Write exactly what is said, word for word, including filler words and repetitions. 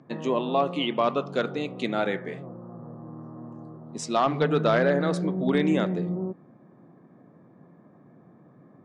जो अल्लाह की इबादत करते हैं किनारे पे। इस्लाम का जो दायरा है ना उसमें पूरे नहीं आते।